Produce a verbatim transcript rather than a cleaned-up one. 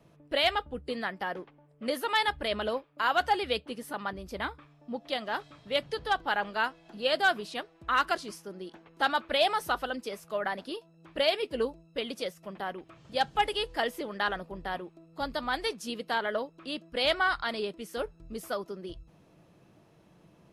ప్రేమ పుట్టిందంటారు. నిజమైన ప్రేమలో అవతలి వ్యక్తికి సంబంధించిన ముఖ్యంగా వ్యక్తిత్వ పరంగా ఏదో విషయం ఆకర్షిస్తుంది. తమ ప్రేమ సఫలం చేసుకోవడానికి ప్రేమికులు పెళ్లి చేసుకుంటారు. ఎప్పటికీ కలిసి ఉండాలనుకుంటారు. కొంతమంది జీవితాలలో ఈ ప్రేమ అనే ఎపిసోడ్ మిస్ అవుతుంది.